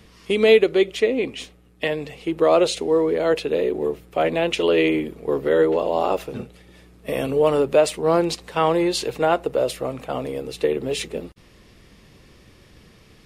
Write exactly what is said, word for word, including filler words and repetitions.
He made a big change, and he brought us to where we are today. We're financially, we're very well off, and and one of the best run counties, if not the best run county in the state of Michigan.